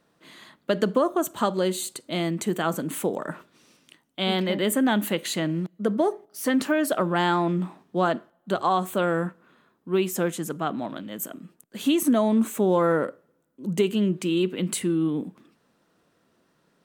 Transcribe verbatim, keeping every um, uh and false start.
But the book was published in two thousand four, and okay. it is a nonfiction. The book centers around what the author researches about Mormonism. He's known for digging deep into